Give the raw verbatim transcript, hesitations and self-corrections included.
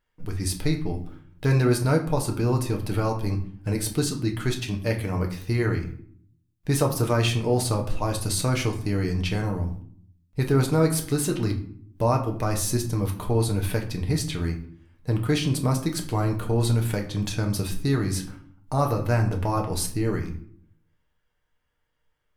with his people, then there is no possibility of developing an explicitly Christian economic theory. This observation also applies to social theory in general. If there is no explicitly Bible-based system of cause and effect in history, then Christians must explain cause and effect in terms of theories other than the Bible's theory.